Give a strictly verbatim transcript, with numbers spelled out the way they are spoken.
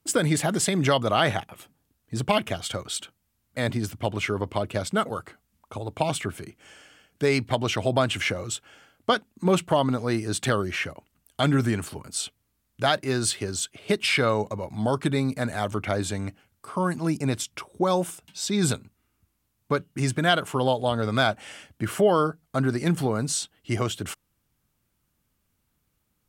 Since then, he's had the same job that I have. He's a podcast host, and he's the publisher of a podcast network called Apostrophe. They publish a whole bunch of shows, but most prominently is Terry's show, Under the Influence. That is his hit show about marketing and advertising, currently in its twelfth season. But he's been at it for a lot longer than that. Before Under the Influence, he hosted